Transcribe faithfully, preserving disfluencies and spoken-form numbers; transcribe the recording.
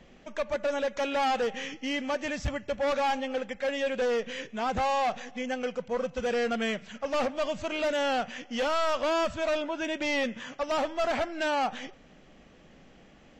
പ്പെട്ട നിലക്കല്ലാതെ ഈ മജ്ലിസ് വിട്ടു പോകാൻ ഞങ്ങൾക്ക് കഴിയരുതേ. നാഥാ, നീ ഞങ്ങൾക്ക് പുറത്തു തരണമേ. അല്ലാഹുമ്മ ഗഫിർ ലനാ യാ ഗാഫിറൽ മുദ്നിബീൻ, അല്ലാഹുമ്മ റഹംനാ